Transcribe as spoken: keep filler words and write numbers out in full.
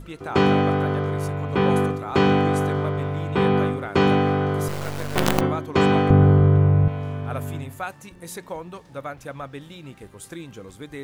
spietata la battaglia per il secondo posto tra Twister, Mabellini e Paiuranta, che sembra aver trovato lo smalto. Alla fine infatti è secondo davanti a Mabellini che costringe lo svedese